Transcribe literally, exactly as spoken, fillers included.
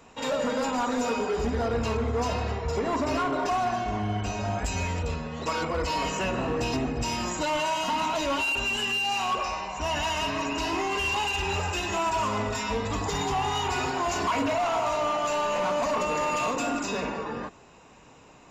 这thời gian là đi rồi xin ra đây ngồi đi cô. Với nhau sáng lắm các ơi. Qua đây qua đây qua xem thôi. Sai quá. Sai nữa.